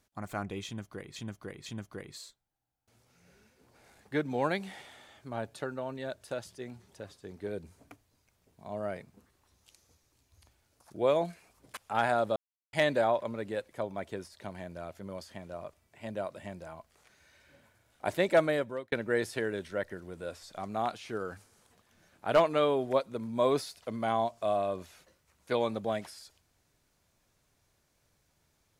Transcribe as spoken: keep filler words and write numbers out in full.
on a foundation of grace, of grace, of grace. Good morning. Am I turned on yet? Testing, testing, good. All right. Well, I have a handout. I'm going to get a couple of my kids to come hand out. If anybody wants to hand out, hand out the handout. I think I may have broken a Grace Heritage record with this. I'm not sure. I don't know what the most amount of fill in the blanks